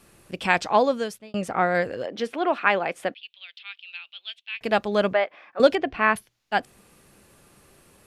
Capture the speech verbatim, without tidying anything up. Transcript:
the catch. All of those things are just little highlights that people are talking about. But let's back it up a little bit and look at the path that